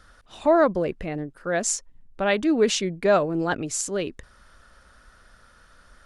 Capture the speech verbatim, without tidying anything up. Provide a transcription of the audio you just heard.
"Horribly," panted Chris, "but I do wish you'd go and let me sleep."